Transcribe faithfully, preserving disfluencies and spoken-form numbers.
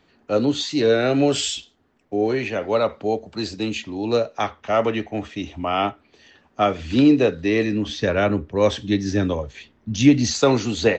Anunciamos hoje, agora há pouco, o presidente Lula acaba de confirmar a vinda dele no Ceará no próximo dia dezenove, dia de São José.